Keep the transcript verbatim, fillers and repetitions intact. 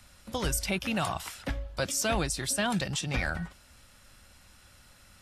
is taking off, but so is your sound engineer.